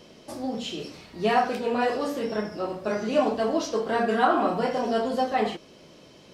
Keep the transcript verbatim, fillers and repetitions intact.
В случае я поднимаю острую проблему того, что программа в этом году заканчивается.